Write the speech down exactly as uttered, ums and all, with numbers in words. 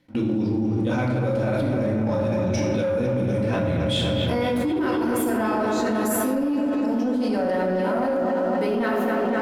دو گروه یا هر دو طرفی برای معادله وجود داره بدون تمرین میشن. توی مباحث روانشناسی اونجور که یادم میاد به این